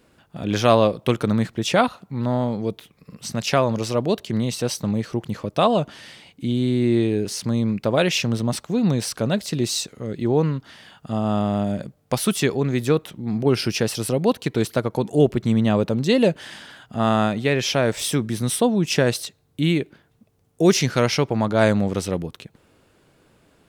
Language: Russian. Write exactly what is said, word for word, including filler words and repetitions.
лежала только на моих плечах, но вот с началом разработки мне, естественно, моих рук не хватало, и с моим товарищем из Москвы мы сконнектились, и он, по сути, он ведет большую часть разработки, то есть так как он опытнее меня в этом деле, я решаю всю бизнесовую часть и очень хорошо помогаю ему в разработке.